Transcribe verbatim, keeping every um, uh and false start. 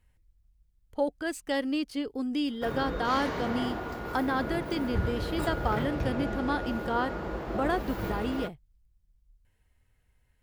Focus करने च उं'दी लगातार कमी, अनादर ते निर्देशें दा पालन करने थमां इन्कार बड़ा दुखदाई ऐ।